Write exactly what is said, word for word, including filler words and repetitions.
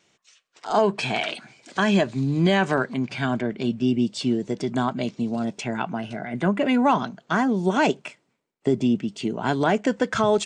Okay, I have never encountered a D B Q that did not make me want to tear out my hair. And don't get me wrong, I like the D B Q. I like that the College